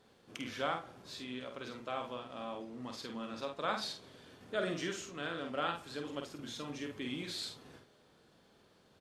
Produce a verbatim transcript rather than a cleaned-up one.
que já se apresentava há algumas semanas atrás. E além disso, né, lembrar, fizemos uma distribuição de E P Is